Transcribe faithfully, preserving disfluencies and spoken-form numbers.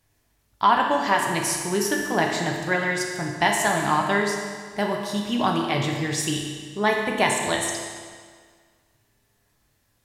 Audible has an exclusive collection of thrillers from best-selling authors that will keep you on the edge of your seat, like The Guest List.